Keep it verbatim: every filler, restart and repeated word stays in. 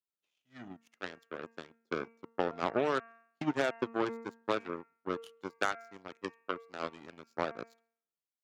huge transfer, I think, to, to pull him out. Or he would have to voice displeasure, which does not seem like his personality in the slightest.